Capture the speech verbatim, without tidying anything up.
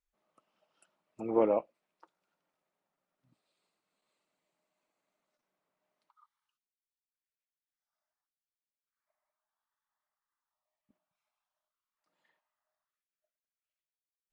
Donc voilà.